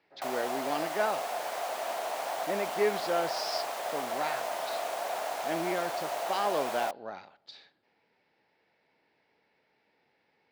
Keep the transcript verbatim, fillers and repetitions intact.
to where we want to go. And it gives us the route, and we are to follow that route.